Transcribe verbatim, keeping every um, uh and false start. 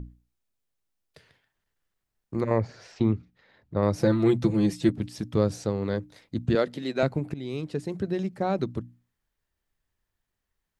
Nossa, sim. Nossa, é muito ruim esse tipo de situação, né? E pior que lidar com cliente é sempre delicado,